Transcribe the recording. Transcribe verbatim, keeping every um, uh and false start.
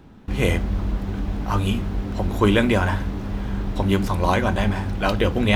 พี่เอกเอางี้ผมคุยเรื่องเดียวนะผมยืมสองร้อยก่อนได้ไหมแล้วเดี๋ยวพรุ่งนี้